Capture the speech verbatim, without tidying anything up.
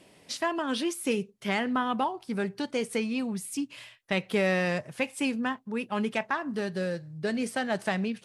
Je fais à manger, c'est tellement bon qu'ils veulent tout essayer aussi. Fait que, euh, effectivement, oui, on est capable de, de donner ça à notre famille.